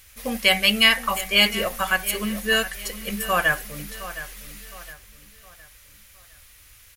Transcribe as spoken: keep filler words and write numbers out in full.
der Menge, auf der die Operation wirkt, im Vordergrund.